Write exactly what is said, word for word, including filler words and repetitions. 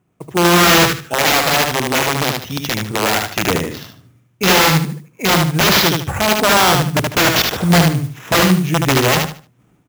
for all of the levels of teaching for the last two days. And, and this is program that's coming from Judea.